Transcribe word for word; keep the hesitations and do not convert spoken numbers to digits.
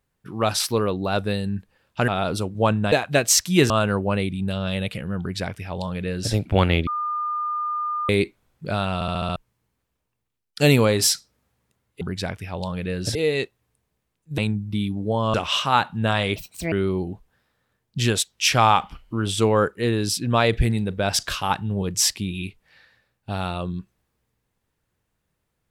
Wrestler eleven. Uh, it was a one ninety. That, that ski is on or one eighty-nine. I can't remember exactly how long it is. I think one eighty-eight. Uh, anyways, I don't remember exactly how long it is. It ninety-one. A hot night through just Chop Resort. It is, in my opinion, the best Cottonwood ski. Um,